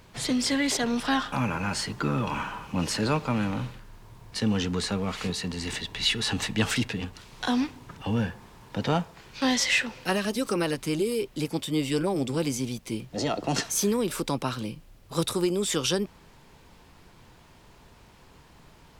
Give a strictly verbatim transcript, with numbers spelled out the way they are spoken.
C'est une série, ça, mon frère. Oh là là, c'est gore. Moins de seize ans, quand même. Hein. Tu sais, moi, j'ai beau savoir que c'est des effets spéciaux, ça me fait bien flipper. Ah bon? Ah ouais. Pas toi? Ouais, c'est chaud. À la radio comme à la télé, les contenus violents, on doit les éviter. Vas-y, raconte. Sinon, il faut en parler. Retrouvez-nous sur Jeune